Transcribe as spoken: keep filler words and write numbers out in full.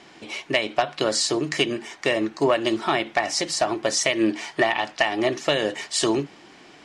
ได้ปรับตัวสูงขึ้นเกินกว่า หนึ่งร้อยแปดสิบสองเปอร์เซ็นต์ และอัตราเงินเฟ้อสูง